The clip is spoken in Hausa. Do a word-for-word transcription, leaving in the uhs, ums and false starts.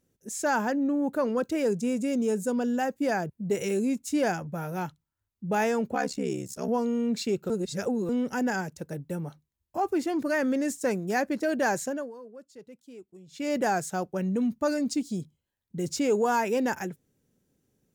sa hannu kan wata yarjejeniyar zaman lafiya da Eritrea bara, bayan kwashe tsawon shekaru ana takaddama. Ofishin Firayim Ministan ya fitar da sanarwar wacce take ƙunshe da saƙonnin farin ciki da cewa yana alfahari